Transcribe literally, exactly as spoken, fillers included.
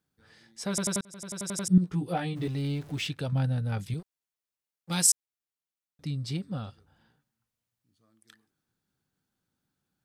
sasa mtu aendelee kushikamana navyo basi njema